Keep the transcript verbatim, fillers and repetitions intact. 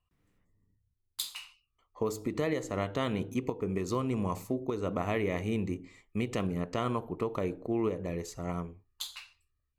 Hospitali ya saratani ipo pembezoni mwa fukwe za bahari ya Hindi, mita mia tano kutoka Ikulu ya Dar es Salaam.